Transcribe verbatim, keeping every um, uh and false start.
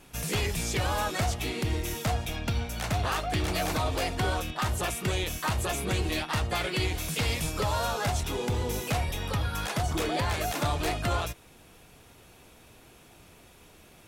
Девчоночки, а ты мне в Новый год от сосны, от сосны мне оторви иголочку. Гуляет Новый год.